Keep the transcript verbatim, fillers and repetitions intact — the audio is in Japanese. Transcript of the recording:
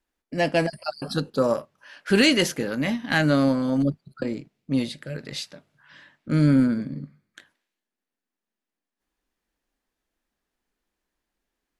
なかなかちょっと古いですけどね。あの、面白いミュージカルでした。うん。